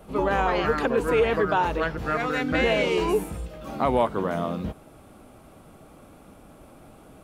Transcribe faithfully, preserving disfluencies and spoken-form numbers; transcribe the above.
Around. We come to see everybody. I walk around.